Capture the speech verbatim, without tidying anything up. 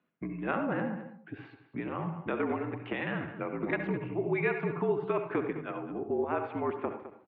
No, man. Just, you know, another one in the can. We got some, we got some cool stuff cooking though. We'll, we'll have some more stuff.